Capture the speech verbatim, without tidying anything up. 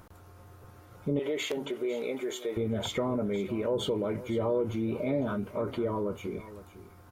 In addition to being interested in astronomy, he also liked geology and archaeology.